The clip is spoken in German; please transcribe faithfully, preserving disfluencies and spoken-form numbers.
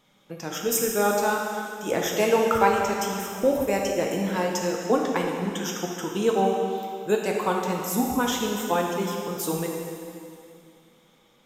Unter Schlüsselwörter die Erstellung qualitativ hochwertiger Inhalte und eine gute Strukturierung wird der Content suchmaschinenfreundlich und somit